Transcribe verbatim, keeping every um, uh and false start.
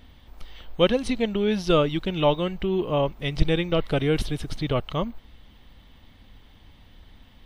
What else you can do is uh, you can log on to uh, engineering dot careers three sixty dot com.